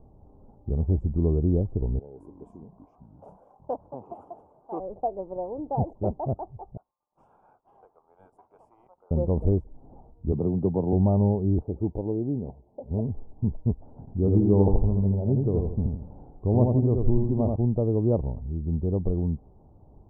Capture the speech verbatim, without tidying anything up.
Yo no sé si tú lo verías, te conviene decir que sí. ¿Para qué preguntas? Te conviene decir que sí. Entonces, yo pregunto por lo humano y Jesús por lo divino. ¿eh? Yo digo, Menganito, ¿cómo ha sido su última junta de gobierno? Y Quintero pregunta,